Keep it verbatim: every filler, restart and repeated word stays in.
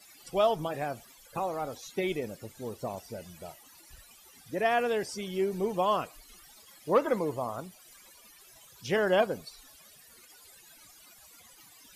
twelve might have Colorado State in it before it's all said and done. Get out of there, C U. Move on. We're going to move on. Jared Evans.